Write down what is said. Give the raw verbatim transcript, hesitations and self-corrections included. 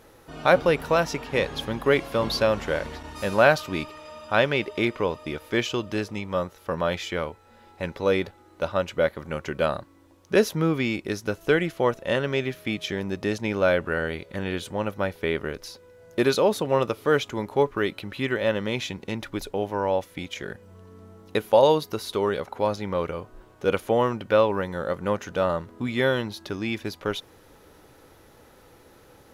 I play classic hits from great film soundtracks, and last week I made April the official Disney month for my show and played The Hunchback of Notre Dame. This movie is the thirty-fourth animated feature in the Disney library, and it is one of my favorites. It is also one of the first to incorporate computer animation into its overall feature. It follows the story of Quasimodo, the deformed bell ringer of Notre Dame, who yearns to leave his person